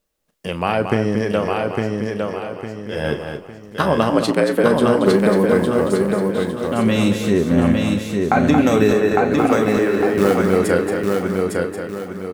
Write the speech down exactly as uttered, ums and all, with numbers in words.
In my opinion, it don't. My opinion, it don't. My opinion, it don't. I don't know how much you pay for that joint. I mean, shit, man. I mean, shit. I do know that. I do know that. Revenue, revenue, revenue.